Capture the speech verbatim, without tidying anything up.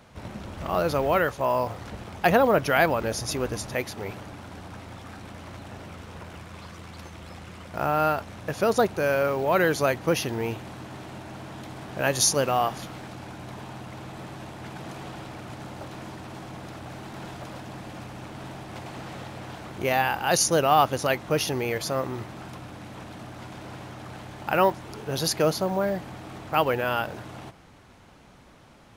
Oh, there's a waterfall. I kind of want to drive on this and see what this takes me. Uh, it feels like the water's like pushing me. And I just slid off. Yeah, I slid off. It's like pushing me or something. I don't... Does this go somewhere? Probably not.